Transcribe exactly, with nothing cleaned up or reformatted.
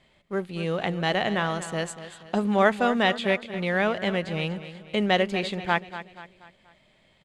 review and meta-analysis of morphometric neuroimaging in meditation practice.